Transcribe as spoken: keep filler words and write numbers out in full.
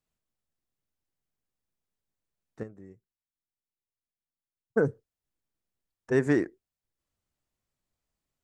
Entendi. Teve.